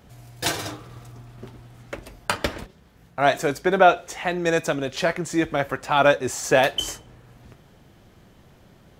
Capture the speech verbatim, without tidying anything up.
All right, so it's been about ten minutes. I'm gonna check and see if my frittata is set.